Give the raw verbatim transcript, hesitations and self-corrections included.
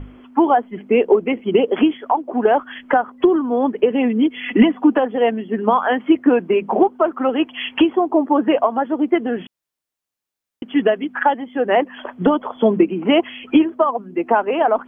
pour assister au défilé riche en couleurs, car tout le monde est réuni, les scouts algériens musulmans ainsi que des groupes folkloriques qui sont composés en majorité de d'habits traditionnels, d'autres sont déguisés, ils forment des carrés alors